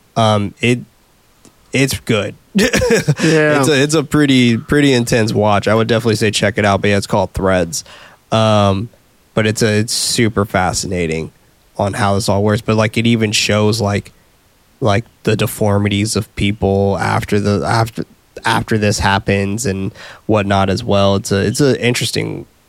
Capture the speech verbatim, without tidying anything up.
Um, it it's good. Yeah, it's a, it's a pretty pretty intense watch. I would definitely say check it out. But yeah, it's called Threads. Um, but it's a it's super fascinating on how this all works. But like it even shows like like the deformities of people after the after after this happens and whatnot as well. It's a it's an interesting